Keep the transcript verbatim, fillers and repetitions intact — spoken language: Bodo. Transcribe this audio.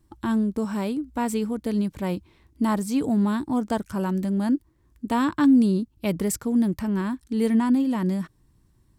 आं दहाय बाजै हटेलनिफ्राय नारजि अमा अर्डार खालामदोंमोन। दा आंनि एड्रेसखौ नोंथाङा लिरनानै लानो